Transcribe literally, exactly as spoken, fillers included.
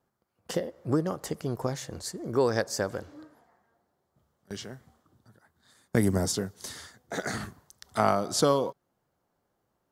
Okay, we're not taking questions. Go ahead, seven. Are you sure? Okay. Thank you, Master. uh, so